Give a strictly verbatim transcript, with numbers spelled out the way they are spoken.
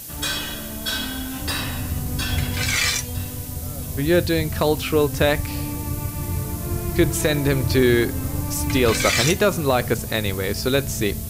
We are doing cultural tech. Could send him to steal stuff, and he doesn't like us anyway, so let's see.